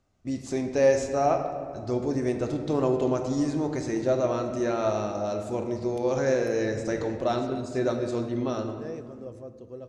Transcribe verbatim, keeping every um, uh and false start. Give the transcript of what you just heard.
Pizzo in testa, dopo diventa tutto un automatismo che sei già davanti a- al fornitore, stai comprando, stai dando i soldi in mano. Lei quando ha fatto quella